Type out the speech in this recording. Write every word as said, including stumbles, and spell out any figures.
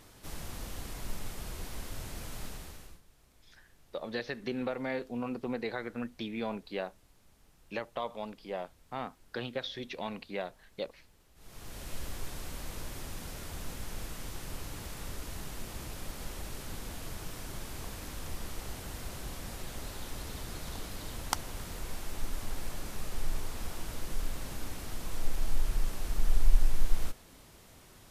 तो अब जैसे दिन भर में उन्होंने तुम्हें देखा कि तुमने टीवी ऑन किया, लैपटॉप ऑन किया, हाँ कहीं का स्विच ऑन किया या